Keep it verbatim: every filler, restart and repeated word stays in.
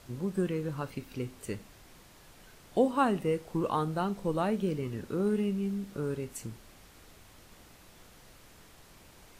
bu görevi hafifletti. O halde Kur'an'dan kolay geleni öğrenin, öğretin.